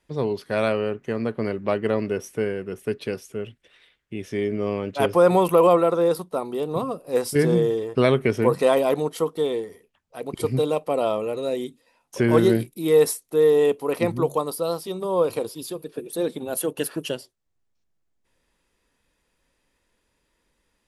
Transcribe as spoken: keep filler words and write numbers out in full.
Vamos a buscar a ver qué onda con el background de este, de este Chester. Y sí, no Ahí manches. podemos luego hablar de eso también, ¿no? Sí, Este, claro que sí. porque hay, hay mucho que, hay mucho Ujú. tela para hablar de ahí. O- Sí, sí, Oye, sí. y y este, por ejemplo, Ujú. cuando estás haciendo ejercicio, que te gusta el gimnasio, ¿qué escuchas?